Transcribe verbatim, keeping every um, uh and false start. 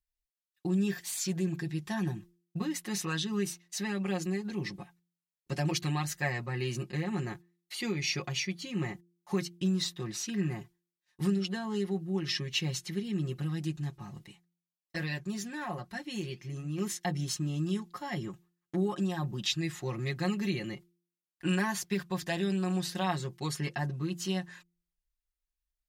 У них с седым капитаном быстро сложилась своеобразная дружба, потому что морская болезнь Эммона, все еще ощутимая, хоть и не столь сильная, вынуждала его большую часть времени проводить на палубе. Ред не знала, поверит ли Нилс объяснению Каю о необычной форме гангрены, наспех повторенному сразу после отбытия